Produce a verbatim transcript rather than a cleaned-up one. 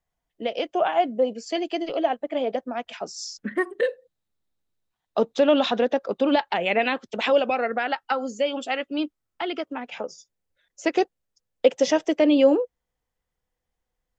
لقيته قاعد بيبص لي كده يقول لي على فكره هي جت معاكي حظ. قلت له لحضرتك، قلت له لا، يعني انا كنت بحاول ابرر بقى لا وازاي ومش عارف مين. قال لي جت معاكي حظ. سكت. اكتشفت تاني يوم